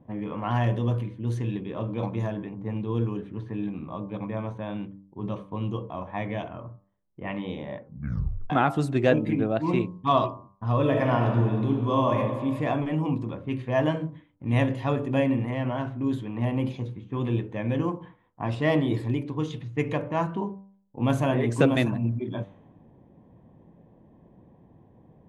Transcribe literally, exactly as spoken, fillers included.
يعني بيبقى معاها يا دوبك الفلوس اللي بيأجر بيها البنتين دول، والفلوس اللي مأجر بيها مثلا أوضة في فندق أو حاجة، أو يعني معاه فلوس بجد ممكن بيبقى يكون فيك. اه هقول لك انا على دول دول بقى، يعني في فئه منهم بتبقى فيك فعلا، ان هي بتحاول تبين ان هي معاها فلوس وان هي نجحت في الشغل اللي بتعمله عشان يخليك تخش في السكه بتاعته. ومثلا يكون يكسب مثلا منك. بيبقى